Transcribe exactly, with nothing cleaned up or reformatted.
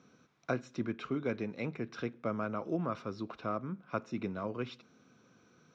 Als die Betrüger den Enkeltrick bei meiner Oma versucht haben, hat sie genau richtig